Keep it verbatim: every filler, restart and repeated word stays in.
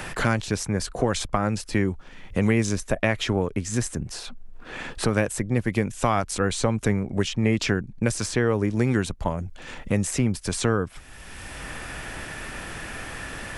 consciousness corresponds to and raises to actual existence, so that significant thoughts are something which nature necessarily lingers upon and seems to serve.